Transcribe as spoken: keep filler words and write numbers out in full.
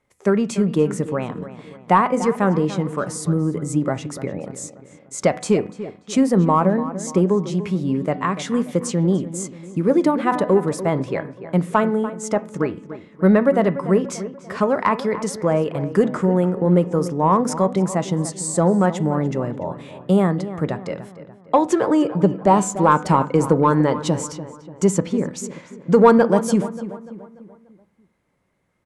thirty-two gigs of RAM. That is your foundation for a smooth ZBrush experience. Step two, choose a modern, stable G P U that actually fits your needs. You really don't have to overspend here. And finally, step three, remember that a great, color-accurate display and good cooling will make those long sculpting sessions so much more enjoyable and productive. Ultimately, the best laptop is the one that just disappears. The one that lets you